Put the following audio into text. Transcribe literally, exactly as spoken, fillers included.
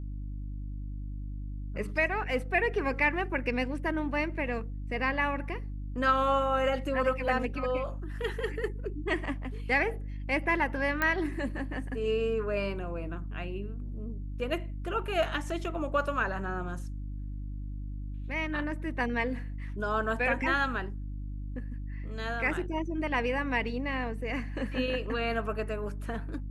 Espero, espero equivocarme porque me gustan un buen, pero ¿será la orca? No, era el tiburón blanco. ¿Ya ves? Esta la tuve mal. Sí, bueno, bueno. Ahí tienes, creo que has hecho como cuatro malas nada más. Bueno, no estoy tan mal. No, no estás nada mal. Nada mal. Casi todas son de la vida marina, o sea. Sí, bueno, porque te gusta.